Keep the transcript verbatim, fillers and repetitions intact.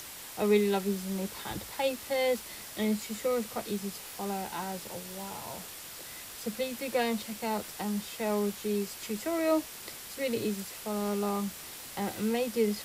I really love using the patterned papers, and the tutorial is quite easy to follow as well. So please do go and check out um, Cheryl G's tutorial. It's really easy to follow along. Uh, I may do this